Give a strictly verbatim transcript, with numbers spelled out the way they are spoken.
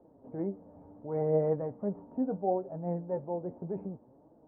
where they print to the board and then they build exhibition